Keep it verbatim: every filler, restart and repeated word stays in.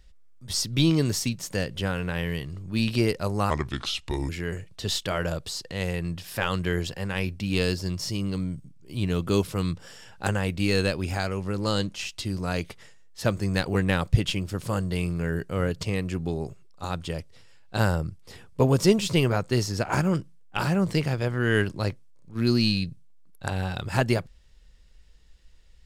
being in the seats that John and I are in, we get a lot of exposure to startups and founders and ideas, and seeing them, you know, go from an idea that we had over lunch to like something that we're now pitching for funding or, or a tangible object. Um, but what's interesting about this is I don't, I don't think I've ever like really um, had the opportunity